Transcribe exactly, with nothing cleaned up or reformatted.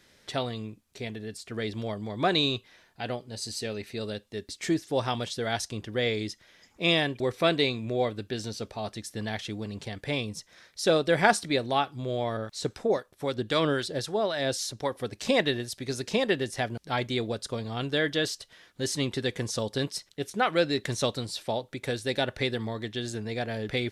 telling candidates to raise more and more money, I don't necessarily feel that it's truthful how much they're asking to raise. And we're funding more of the business of politics than actually winning campaigns. So there has to be a lot more support for the donors as well as support for the candidates, because the candidates have no idea what's going on. They're just listening to the consultants. It's not really the consultants' fault because they got to pay their mortgages and they got to pay